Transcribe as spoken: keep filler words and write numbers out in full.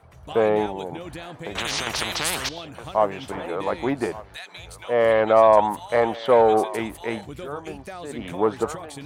thing, and just say some change, obviously, like we did. And um, and so a, a German city was the